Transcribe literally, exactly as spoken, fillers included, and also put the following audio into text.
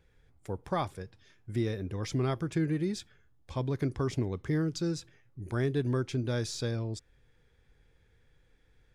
for profit via endorsement opportunities, public and personal appearances, branded merchandise sales,